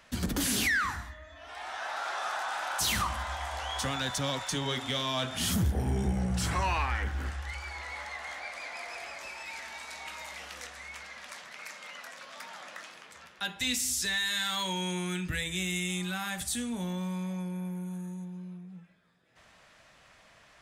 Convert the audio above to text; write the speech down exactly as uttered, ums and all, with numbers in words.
Trying to talk to a god. Time. At this sound, bringing life to all.